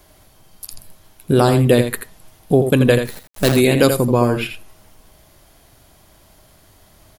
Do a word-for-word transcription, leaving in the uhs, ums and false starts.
Line deck, open deck, at the end of a barge.